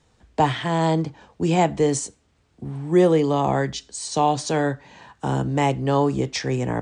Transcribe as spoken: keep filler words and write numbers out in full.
Behind, we have this really large saucer uh, magnolia tree in our